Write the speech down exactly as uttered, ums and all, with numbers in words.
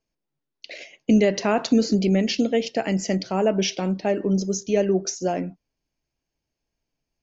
In der Tat müssen die Menschenrechte ein zentraler Bestandteil unseres Dialogs sein.